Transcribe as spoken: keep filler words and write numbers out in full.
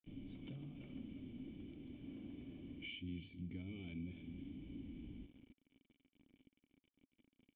She's gone.